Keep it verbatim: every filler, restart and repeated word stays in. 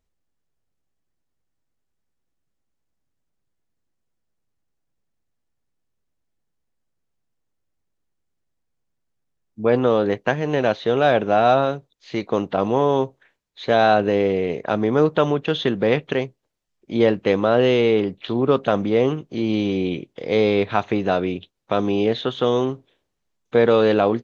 Bueno, de esta generación, la verdad, si contamos, o sea, de, a mí me gusta mucho Silvestre y el tema del Churo también y eh, Jafid David. Para mí esos son, pero de la última